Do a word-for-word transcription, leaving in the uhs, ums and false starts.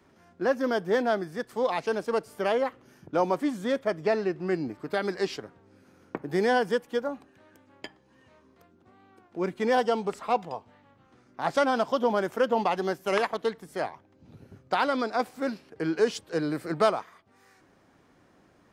لازم ادهنها من الزيت فوق عشان اسيبها تستريح. لو ما فيش زيت هتجلد منك وتعمل قشره. ادهنيها زيت كده واركنيها جنب اصحابها عشان هناخدهم هنفردهم بعد ما يستريحوا تلت ساعه. تعالى اما نقفل القشط اللي في البلح.